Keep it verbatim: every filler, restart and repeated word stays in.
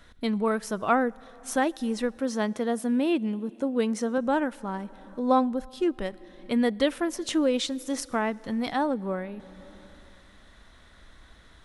In works of art, Psyche is represented as a maiden with the wings of a butterfly, along with Cupid, in the different situations described in the allegory.